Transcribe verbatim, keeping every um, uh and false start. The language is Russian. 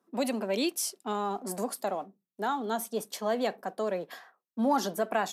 Будем говорить э, с двух сторон. Да? У нас есть человек, который может запрашивать